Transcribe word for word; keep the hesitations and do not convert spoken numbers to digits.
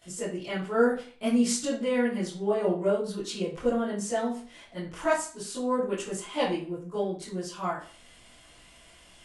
said the emperor, and he stood there in his royal robes which he had put on himself, and pressed the sword which was heavy with gold to his heart.